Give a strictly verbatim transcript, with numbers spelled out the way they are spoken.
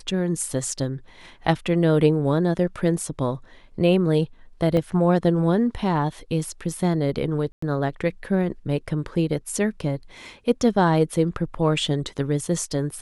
Stern's system, after noting one other principle, namely, that if more than one path is presented in which an electric current may complete its circuit, it divides in proportion to the resistance